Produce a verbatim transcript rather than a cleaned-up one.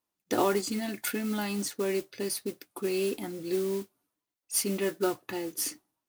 The original trim lines were replaced with grey and blue cinder block tiles.